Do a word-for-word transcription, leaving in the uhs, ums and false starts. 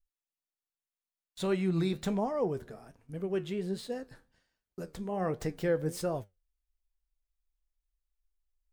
So you leave tomorrow with God. Remember what Jesus said? Let tomorrow take care of itself.